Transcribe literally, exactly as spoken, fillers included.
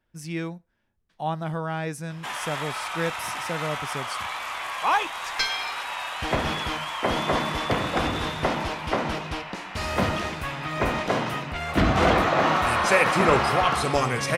you on the horizon, several scripts, several episodes. Fight! Santino drops him on his head.